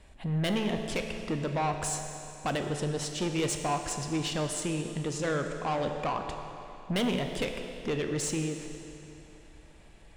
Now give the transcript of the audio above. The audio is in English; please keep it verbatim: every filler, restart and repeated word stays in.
And many a kick did the box, but it was a mischievous box, as we shall see, and deserved all it got. Many a kick did it receive.